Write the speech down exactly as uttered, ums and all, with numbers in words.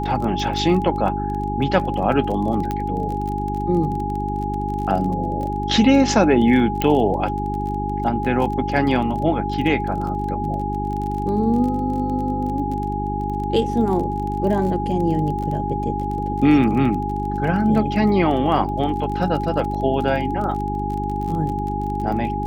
多分写真とか見たことあると思うんだけど、うん、あの綺麗さで言うとアンテロープキャニオンの方が綺麗かなって思う。うーん。え、そのグランドキャニオンに比べてってことですか？うんうん。グランドキャニオンは本当ただただ広大なはい。並